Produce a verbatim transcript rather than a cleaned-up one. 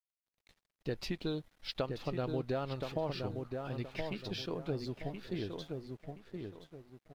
Der Titel stammt von der modernen Forschung. Eine kritische Untersuchung fehlt.